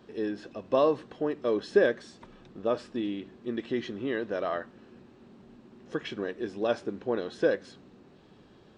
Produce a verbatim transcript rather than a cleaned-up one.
is above zero point zero six, thus the indication here that our friction rate is less than zero point zero six,